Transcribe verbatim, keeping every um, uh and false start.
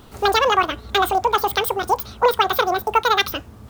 Menjaven la borda, en la solitud dels seus camps submergits, unes quantes sardines i coca de dacsa.